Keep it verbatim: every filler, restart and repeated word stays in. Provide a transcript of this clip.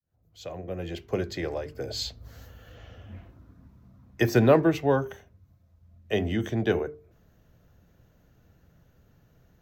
So I'm going to just put it to you like this. If the numbers work and you can do it,